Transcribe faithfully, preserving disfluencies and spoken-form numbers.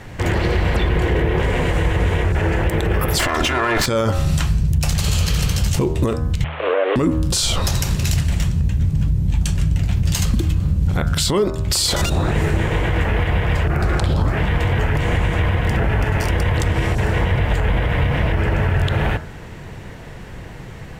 That's for the generator. Oh, no. Remote. Excellent.